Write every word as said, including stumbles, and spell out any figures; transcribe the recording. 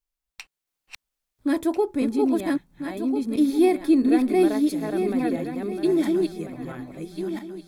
Ngato ko penjini ya ngato ko yer kin rangi maracha ramanya inyalo yiero mano